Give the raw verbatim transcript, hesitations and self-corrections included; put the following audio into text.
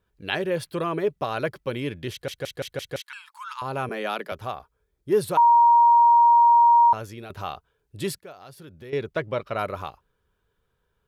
नए रेस्तरां में पालक पनीर डिश बिल्कुल आला मयार का था। ये ज़ाइक़े ताज़ीना था जिसका असर देर तक बरकरार रहा।